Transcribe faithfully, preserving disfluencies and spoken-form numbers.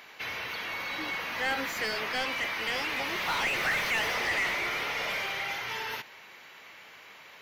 Cơm sườn, cơm thịt nướng, bún phở gì quá trời luôn nè.